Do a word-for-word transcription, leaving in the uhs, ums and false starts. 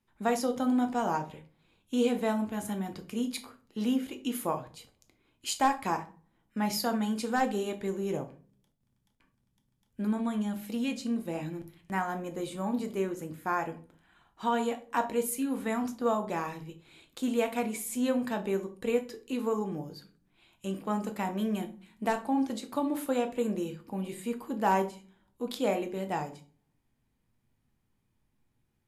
Vai soltando uma palavra e revela um pensamento crítico, livre e forte. Está cá, mas sua mente vagueia pelo Irão. Numa manhã fria de inverno, na Alameda João de Deus, em Faro, Roya aprecia o vento do Algarve que lhe acaricia um cabelo preto e volumoso. Enquanto caminha, dá conta de como foi aprender com dificuldade o que é liberdade.